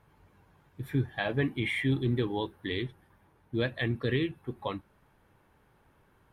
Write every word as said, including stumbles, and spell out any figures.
If you have an issue in the workplace, you are encouraged to contact